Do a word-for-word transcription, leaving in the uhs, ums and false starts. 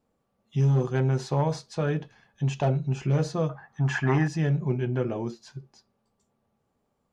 Ihrer Renaissancezeit entstanden Schlösser in Schlesien und in der Lausitz.